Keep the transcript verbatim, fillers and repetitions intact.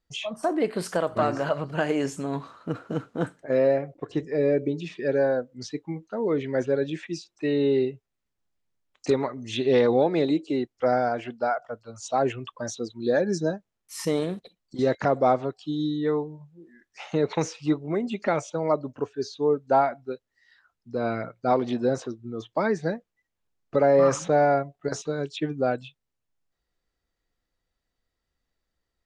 Eu não sabia que os cara Mas pagava pra isso não. é, porque é bem difícil, era, não sei como tá hoje, mas era difícil ter ter uma, é, homem ali que para ajudar, para dançar junto com essas mulheres, né? Sim. E acabava que eu eu consegui alguma indicação lá do professor da, da, da, da aula de dança dos meus pais, né? Para essa, pra essa atividade.